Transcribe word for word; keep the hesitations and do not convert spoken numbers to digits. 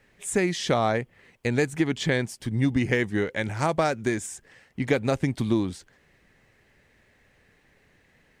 Say shy, and let's give a chance to new behavior. And how about this? You got nothing to lose.